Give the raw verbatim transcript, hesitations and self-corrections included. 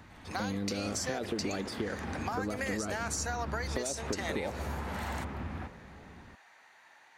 and uh, hazard lights here for left and right. Now celebrating so that's pretty cool.